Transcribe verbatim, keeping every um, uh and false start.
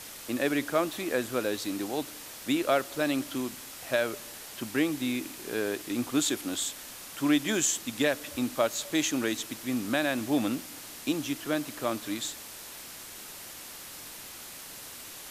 In every country, as well as in the world, we are planning to have to bring the uh, inclusiveness to reduce the gap in participation rates between men and women in G twenty countries